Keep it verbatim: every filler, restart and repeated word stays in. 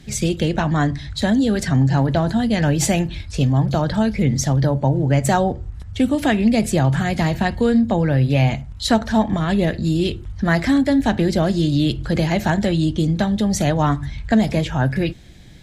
即使幾百萬想要尋求墮胎嘅女性前往墮胎權受到保護嘅州。最高法院嘅自由派大法官布雷耶、索托馬約爾同埋卡根發表咗異議，佢哋喺反對意見當中寫話，今日嘅裁決